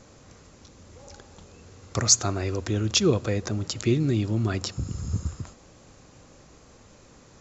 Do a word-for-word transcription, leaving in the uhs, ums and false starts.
Просто она его приручила, поэтому теперь на его мать.